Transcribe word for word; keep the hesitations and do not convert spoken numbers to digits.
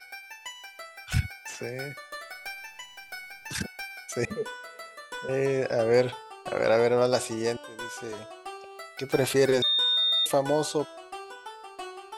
Sí, sí. Eh, a ver, a ver, a ver, va la siguiente. Dice, ¿qué prefieres? ¿Famoso